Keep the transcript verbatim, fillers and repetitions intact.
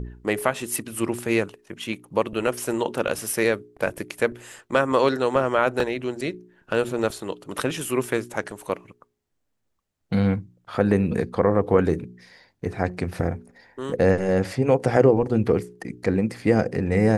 ما ينفعش تسيب الظروف هي اللي تمشيك، برضو نفس النقطة الأساسية بتاعت الكتاب. مهما قلنا ومهما قعدنا نعيد ونزيد هنوصل لنفس النقطة، ما تخليش الظروف هي اللي تتحكم في قرارك. امم خلي إن قرارك هو اللي يتحكم فعلا. مم. آه في نقطة حلوة برضو انت قلت اتكلمت فيها، اللي هي